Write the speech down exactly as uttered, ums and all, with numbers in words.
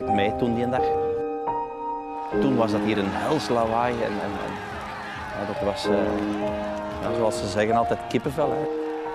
Mij toen die dag. Toen was dat hier een hels lawaai en, en, en ja, dat was, uh, ja, zoals ze zeggen, altijd kippenvel. Hè.